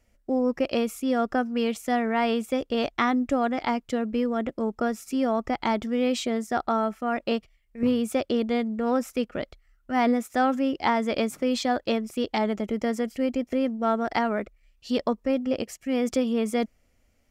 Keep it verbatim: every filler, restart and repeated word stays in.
uk a siok Mirza rise a Anton actor b one uk siok admirations for a race in no secret while serving as a special M C at the two thousand twenty-three Mama Award. He openly expressed his